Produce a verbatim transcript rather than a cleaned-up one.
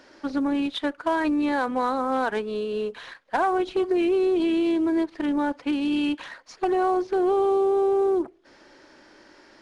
з мої чекання марні, та очі дим не втримати сльозу.